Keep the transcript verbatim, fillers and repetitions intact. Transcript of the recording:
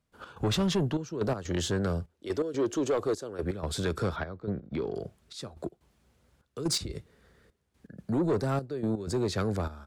我相信多数的大学生呢，也都会觉得助教课上的比老师的课还要更有效果。而且，如果大家对于我这个想法